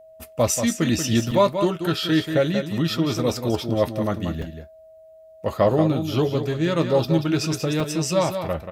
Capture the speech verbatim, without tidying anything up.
посыпались, едва только шейх Халид вышел из роскошного автомобиля. Похороны Джоба де Вера должны были состояться завтра,